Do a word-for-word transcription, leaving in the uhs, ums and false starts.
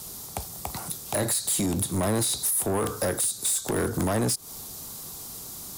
x cubed minus four x squared minus